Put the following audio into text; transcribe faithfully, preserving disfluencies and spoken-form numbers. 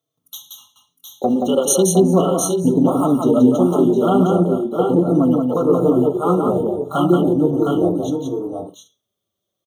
Omugyera Sebukwa niguma hangire amutunga Uganda nigumanya kukoreraho eby'obuhangwa kandi nibyo buhangwa bw'eky'omurundi.